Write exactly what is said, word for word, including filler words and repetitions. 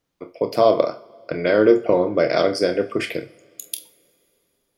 Poltava, a narrative poem by Alexander Pushkin.